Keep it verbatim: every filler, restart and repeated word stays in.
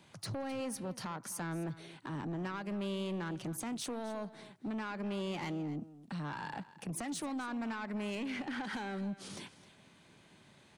toys. We'll talk some uh, monogamy, non-consensual monogamy, and uh, consensual non-monogamy. um,